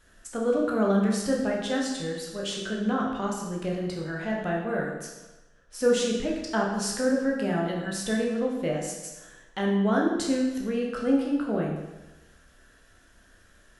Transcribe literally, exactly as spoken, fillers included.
The little girl understood by gestures what she could not possibly get into her head by words, so she picked up the skirt of her gown in her sturdy little fists, and one, two, three, clinking coin.